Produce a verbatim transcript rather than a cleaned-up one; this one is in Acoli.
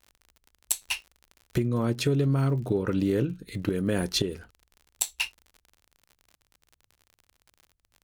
Pingo acholi maro guro lyel i dwe me acel.